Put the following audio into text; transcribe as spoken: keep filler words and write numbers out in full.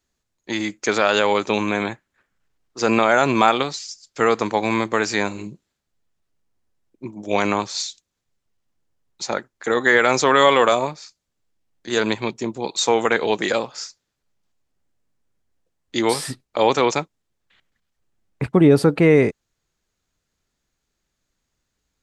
y que se haya vuelto un meme. O sea, no eran malos, pero tampoco me parecían buenos. O sea, creo que eran sobrevalorados y al mismo tiempo sobreodiados. ¿Y vos? Sí, ¿A vos te gusta? es curioso que